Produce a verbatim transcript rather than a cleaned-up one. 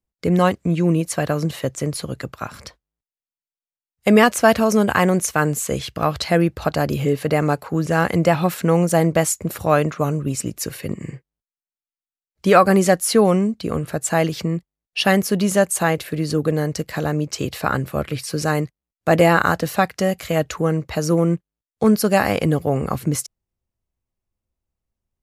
dem neunten Juni zweitausendvierzehn, zurückgebracht. Im Jahr zweitausendeinundzwanzig braucht Harry Potter die Hilfe der MACUSA in der Hoffnung, seinen besten Freund Ron Weasley zu finden. Die Organisation, die Unverzeihlichen, scheint zu dieser Zeit für die sogenannte Kalamität verantwortlich zu sein, bei der Artefakte, Kreaturen, Personen und sogar Erinnerungen auf Mysterium